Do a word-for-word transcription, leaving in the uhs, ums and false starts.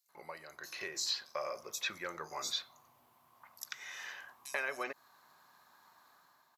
well, my younger kids, uh, the two younger ones. And I went